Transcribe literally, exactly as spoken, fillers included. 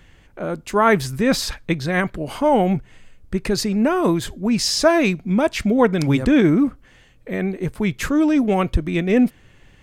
uh, drives this example home because he knows we say much more than we yep. do. And if we truly want to be an influence,